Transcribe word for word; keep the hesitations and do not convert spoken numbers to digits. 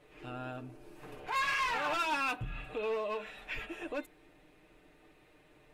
Um. Ah! Oh. What's